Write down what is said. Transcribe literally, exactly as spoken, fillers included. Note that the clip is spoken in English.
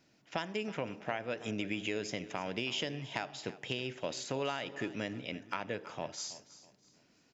Funding from private individuals and foundations helps to pay for solar equipment and other costs.